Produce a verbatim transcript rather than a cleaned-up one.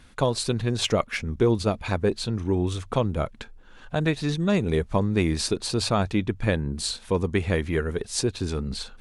Constant instruction builds up habits and rules of conduct, and it is mainly upon these that society depends for the behavior of its citizens.